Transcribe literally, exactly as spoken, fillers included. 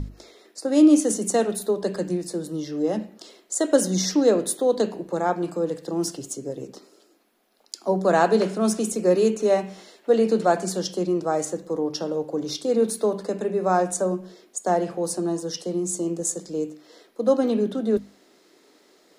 V Sloveniji se sicer odstotek kadilcev znižuje, se pa zvišuje odstotek uporabnikov elektronskih cigaret. O uporabi elektronskih cigaret je v letu dva tisoč štiriindvajset poročalo okoli štiri odstotke prebivalcev, starih osemnajst do štiriinsedemdeset let. Podoben je bil tudi